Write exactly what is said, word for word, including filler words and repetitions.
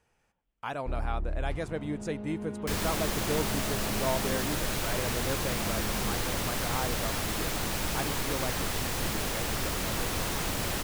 I don't know how that, and I guess maybe you would say defense, but it's not like the Bills defense is all there either, right? I mean, they're paying like Micah Hyde is out. I just feel like the